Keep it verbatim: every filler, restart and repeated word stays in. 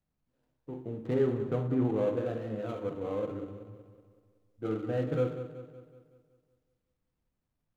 ¿Un qué? Un zombie jugador de la N B A, por favor. Dos metros.